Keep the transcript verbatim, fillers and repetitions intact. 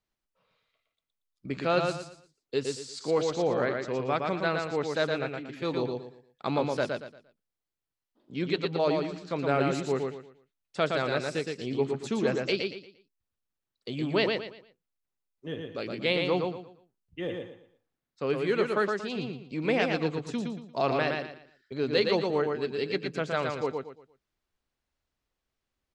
because it's score score, right? So if I come down and score seven, I kick a field goal, I'm up seven. You get the ball, you come down, you score touchdown, that's six, and you go for two, that's eight, and you win. Yeah, like the game's over. Yeah. So if you're the first team, you may have to go for two automatic because if they go for it, they get the touchdown and score.